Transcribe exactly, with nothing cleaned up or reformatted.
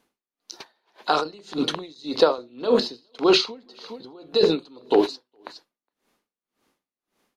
Aɣlif n twizi taɣelnawt d twacult d waddad n tmeṭṭut.